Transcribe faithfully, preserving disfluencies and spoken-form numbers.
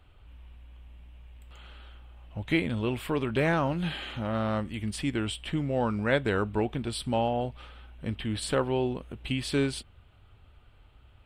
Okay, and a little further down, uh, you can see there's two more in red there, broken to small into several pieces.